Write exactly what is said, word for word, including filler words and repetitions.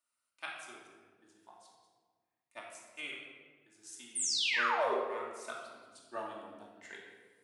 Capsulate is a fossil. Cap's tail is a seed or a round substance growing on that tree.